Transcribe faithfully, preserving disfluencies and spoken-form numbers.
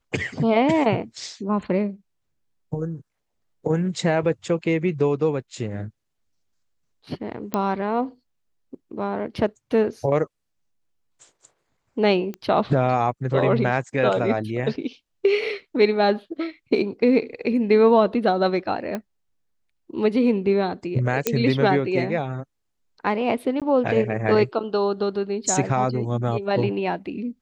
है? बाप रे। उन उन छह बच्चों के भी दो दो बच्चे हैं। छः, बारह, बारह छत्तीस। और नहीं, चौ आ, आपने थोड़ी सॉरी मैथ्स गलत सॉरी लगा लिया है। सॉरी। मेरी बात हिंदी में बहुत ही ज्यादा बेकार है। मुझे हिंदी में आती है, मैथ्स हिंदी इंग्लिश में में भी आती होती है है। क्या? अरे ऐसे नहीं बोलते, हाय हाय दो हाय। एक कम दो, दो दो तीन चार, सिखा मुझे दूंगा मैं ये आपको। वाली नहीं आती।